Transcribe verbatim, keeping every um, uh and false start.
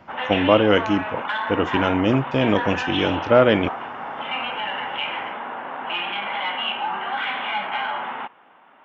con varios equipos, pero finalmente no consiguió entrar en ningún.